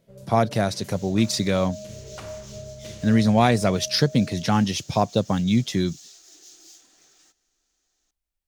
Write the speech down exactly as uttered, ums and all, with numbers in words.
podcast a couple weeks ago. And the reason why is I was tripping because John just popped up on YouTube.